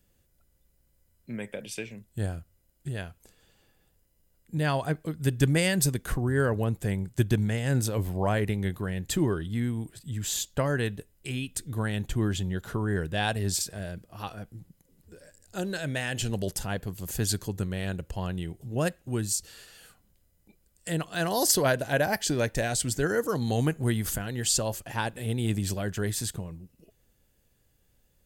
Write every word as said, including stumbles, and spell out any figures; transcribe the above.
make that decision. Yeah. Yeah. Now, I, the demands of the career are one thing. The demands of riding a Grand Tour. You you started eight Grand Tours in your career. That is an uh, unimaginable type of a physical demand upon you. What was, and and also I'd I'd actually like to ask, was there ever a moment where you found yourself at any of these large races going,